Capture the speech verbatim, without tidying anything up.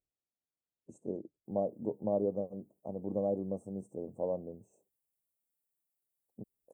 İşte Ma- Mario'dan hani buradan ayrılmasını isterim falan demiş.